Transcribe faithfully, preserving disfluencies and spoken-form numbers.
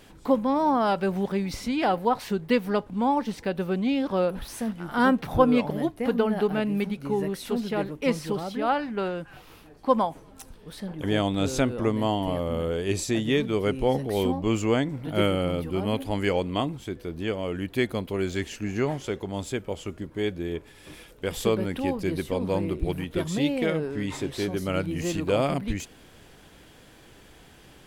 Comment avez-vous réussi à avoir ce développement jusqu'à devenir euh, un premier groupe interne, dans le domaine médico-social et social euh, Comment Eh bien, on a simplement euh, essayé de répondre aux besoins euh, de notre environnement, c'est-à-dire lutter contre les exclusions. Ça a commencé par s'occuper des personnes qui étaient dépendantes de produits toxiques, puis c'était des malades du sida, puis